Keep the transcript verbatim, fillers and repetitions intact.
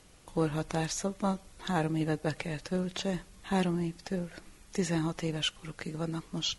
korhatár szabad, három évet be kell töltse, három évtől tizenhat éves korukig vannak most